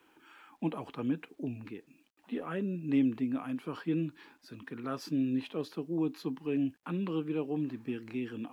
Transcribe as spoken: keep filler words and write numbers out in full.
und auch damit umgehen. Die einen nehmen Dinge einfach hin, sind gelassen, nicht aus der Ruhe zu bringen. Andere wiederum, die begehren